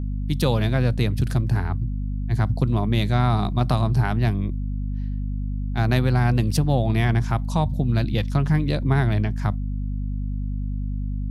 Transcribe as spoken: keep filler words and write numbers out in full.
พี่โจเนี่ยก็จะเตรียมชุดคำถามนะครับคุณหมอเมย์ก็มาตอบคำถามอย่างในเวลาหนึ่งชั่วโมงเนี่ยนะครับครอบคลุมรายละเอียดค่อนข้างเยอะมากเลยนะครับ